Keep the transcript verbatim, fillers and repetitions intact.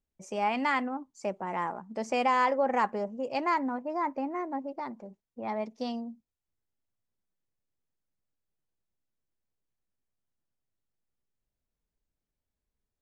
Decía enano, se paraba. Entonces era algo rápido. gi- Enano, gigante, enano, gigante. Y a ver quién.